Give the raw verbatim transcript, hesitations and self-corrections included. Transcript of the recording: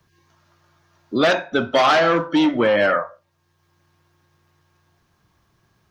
Let the buyer beware.